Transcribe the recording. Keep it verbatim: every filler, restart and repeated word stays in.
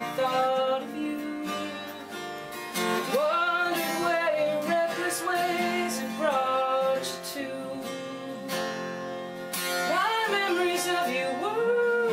thought of you. Wondered where your reckless ways had brought you to. My memories of you were